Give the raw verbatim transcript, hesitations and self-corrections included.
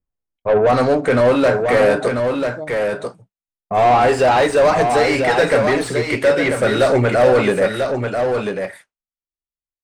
هو انا ممكن اقول هو لك انا آه، ممكن ط- اقول لك اه اه عايزه عايزه واحد آه، زي عايزه كده عايزه كان واحد بيمسك زي الكتاب كده كان يفلقه بيمسك من الكتاب الاول للاخر. يفلقه من الاول للاخر.